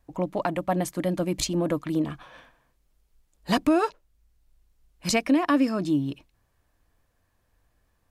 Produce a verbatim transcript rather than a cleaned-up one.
Uklopu a dopadne studentovi přímo do klína. Lapo? Řekne a vyhodí ji.